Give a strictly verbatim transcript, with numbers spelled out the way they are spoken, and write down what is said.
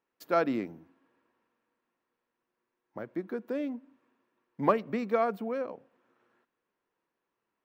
studying. Might be a good thing. Might be God's will.